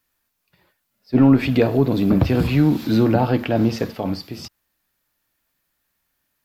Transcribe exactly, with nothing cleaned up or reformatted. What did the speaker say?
Selon Le Figaro, dans une interview, Zola réclamait cette forme spéciale.